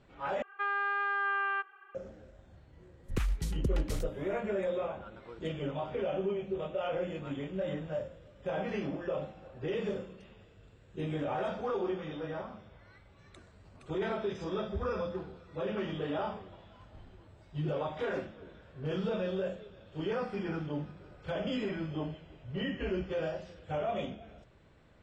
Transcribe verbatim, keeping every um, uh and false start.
இப்படிப்பட்ட துயரங்களை எல்லாம் எங்கள் மக்கள் அனுபவித்து வந்தார்கள் என்று என்ன என்ன கவிதை உள்ளம் வேகம். எங்கள் அழக்கூட உரிமை இல்லையா? துயரத்தை சொல்லக்கூட நமக்கு வலிமை இல்லையா? இந்த மக்கள் மெல்ல மெல்ல துயரத்தில் இருந்தும் கண்ணீர் இருந்தும் மீட்டெடுக்கிற கடமை